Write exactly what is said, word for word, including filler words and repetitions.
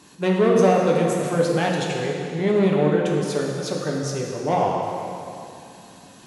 They rose up against the first magistrate merely in order to assert the supremacy of the law.